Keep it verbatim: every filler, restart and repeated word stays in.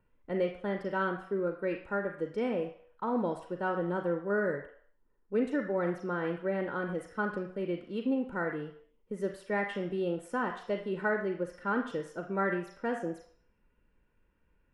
and they planted on through a great part of the day, almost without another word. Winterbourne's mind ran on his contemplated evening party, his abstraction being such that he hardly was conscious of Marty's presence.